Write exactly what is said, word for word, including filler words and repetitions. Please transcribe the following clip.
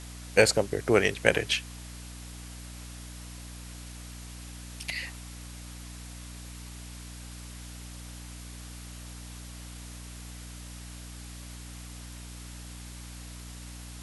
as compared to arranged marriage.